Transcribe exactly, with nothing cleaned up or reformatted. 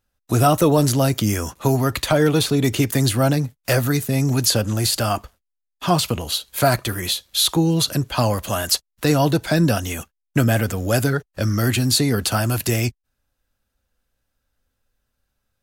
Without the ones like you, who work tirelessly to keep things running, everything would suddenly stop. Hospitals, factories, schools, and power plants, they all depend on you. No matter the weather, emergency, or time of day,